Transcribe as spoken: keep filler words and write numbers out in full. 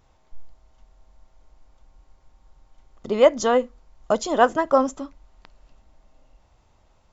привет джой очень рад знакомству